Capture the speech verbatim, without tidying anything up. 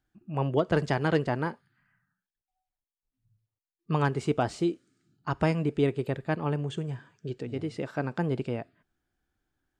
membuat rencana-rencana mengantisipasi apa yang dipikirkan oleh musuhnya gitu. Jadi seakan-akan jadi kayak